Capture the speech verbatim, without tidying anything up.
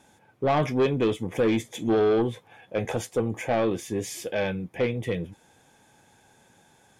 Large windows replaced walls and custom trellises and paintings.